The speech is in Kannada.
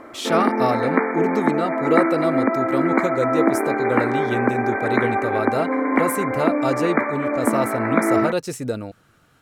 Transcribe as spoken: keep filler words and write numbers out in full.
ಷಾ ಆಲಂ ಉರ್ದುವಿನ ಪುರಾತನ ಮತ್ತು ಪ್ರಮುಖ ಗದ್ಯ ಪುಸ್ತಕಗಳಲ್ಲಿ ಎಂದೆಂದು ಪರಿಗಣಿತವಾದ ಪ್ರಸಿದ್ಧ ಅಜೈಬ್ ಉಲ್ ಕಸಾಸನ್ನು ಸಹ ರಚಿಸಿದನು.